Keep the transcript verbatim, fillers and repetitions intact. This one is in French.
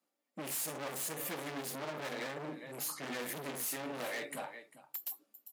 Il s'avançait furieusement vers elle lorsque la vue d'Étienne l'arrêta.